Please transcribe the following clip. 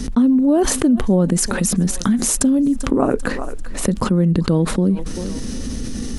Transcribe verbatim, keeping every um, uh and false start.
"I'm worse than poor this Christmas. I'm stony broke," said Clorinda dolefully.